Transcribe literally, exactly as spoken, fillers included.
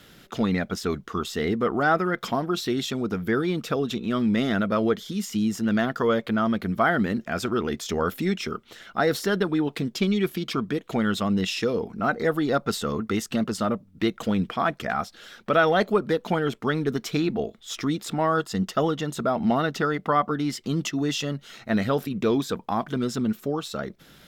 Coin episode per se, but rather a conversation with a very intelligent young man about what he sees in the macroeconomic environment as it relates to our future. I have said that we will continue to feature Bitcoiners on this show. Not every episode. Basecamp is not a Bitcoin podcast, but I like what Bitcoiners bring to the table. Street smarts, intelligence about monetary properties, intuition, and a healthy dose of optimism and foresight.